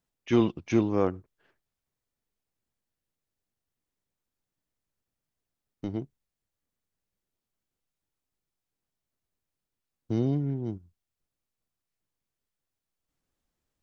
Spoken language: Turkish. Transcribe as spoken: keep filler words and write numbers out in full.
Jules, Jules Verne. Hı hı. Hmm.